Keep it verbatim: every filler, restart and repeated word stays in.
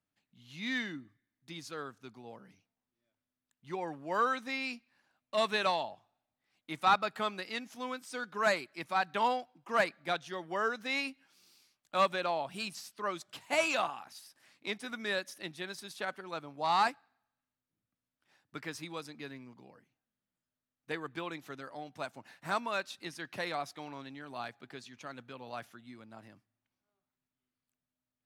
You deserve the glory. You're worthy of it all. If I become the influencer, great. If I don't, great. God, you're worthy of it all. He throws chaos into the midst in Genesis chapter eleven. Why? Because he wasn't getting the glory. They were building for their own platform. How much is there chaos going on in your life because you're trying to build a life for you and not him?